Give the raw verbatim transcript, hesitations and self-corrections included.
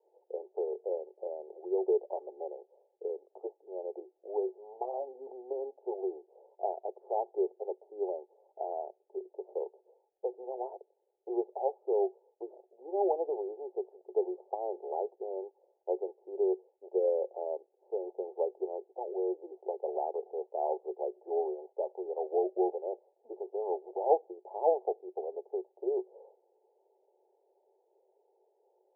and, for, and, and wielded on the many. And Christianity was monumentally uh, attractive and appealing uh, to, to folks. But you know what? It was also, we, you know, one of the reasons that, that we find, like in, like in Peter, the um, saying things like, you know, you don't wear these like elaborate hairstyles with like jewelry and stuff, you know, wo- woven in, because there were wealthy, powerful people in the church too.